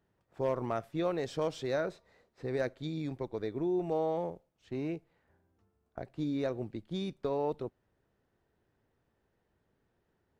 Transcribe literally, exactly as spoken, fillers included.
formaciones óseas. Se ve aquí un poco de grumo, ¿sí? Aquí algún piquito, otro.